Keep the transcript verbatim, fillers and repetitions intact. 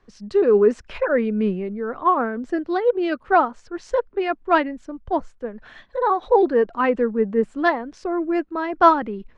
do is carry me in your arms, and lay me across, or set me upright in some postern, and I'll hold it either with this lance or with my body.